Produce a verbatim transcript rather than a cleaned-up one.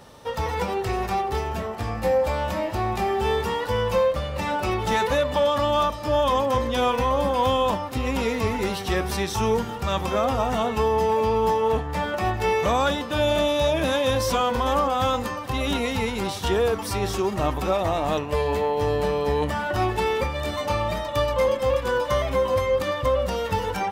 Και δεν μπορώ από μυαλό τη σκέψη σου να βγάλω. Άιντε Σαμάν, τη σκέψη σου να βγάλω.